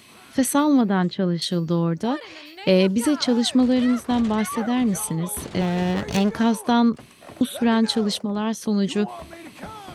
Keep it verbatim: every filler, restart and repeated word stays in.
Nefes almadan çalışıldı orada. Eee, bize çalışmalarınızdan bahseder misiniz? Eee, enkazdan uzun süren çalışmalar sonucu